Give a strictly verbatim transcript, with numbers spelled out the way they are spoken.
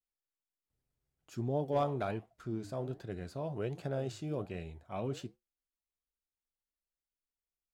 주먹왕 랄프 사운드트랙에서 When Can I See You Again, 아울시